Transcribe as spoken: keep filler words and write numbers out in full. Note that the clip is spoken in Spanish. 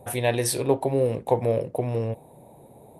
Al final es solo como, como, como